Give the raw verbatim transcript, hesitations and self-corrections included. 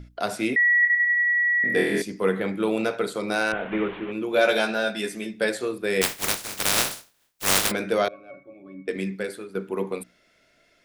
así, de si, por ejemplo, una persona, digo, si un lugar gana diez mil pesos de puras entradas, probablemente va a ganar como veinte mil pesos de puro consumo.